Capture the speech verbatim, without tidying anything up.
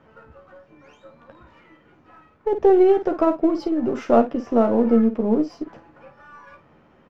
Это лето, как осень, душа кислорода не просит.